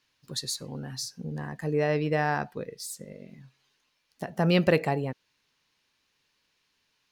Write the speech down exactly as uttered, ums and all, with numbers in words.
pues eso, unas, una calidad de vida pues eh, ta- también precaria.